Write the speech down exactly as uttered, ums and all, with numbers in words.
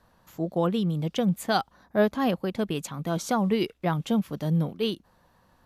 福国利民的政策，而他也会特别强调效率，让政府的努力